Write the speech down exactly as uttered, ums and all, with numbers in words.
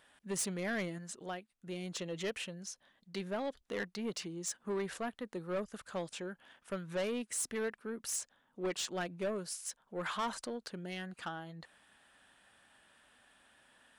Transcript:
The Sumerians, like the ancient Egyptians, developed their deities who reflected the growth of culture from vague spirit groups which, like ghosts, were hostile to mankind.